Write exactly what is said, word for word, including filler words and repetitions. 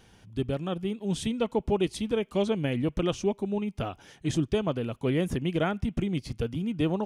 De Bernardin, un sindaco può decidere cosa è meglio per la sua comunità e sul tema dell'accoglienza ai migranti i primi cittadini devono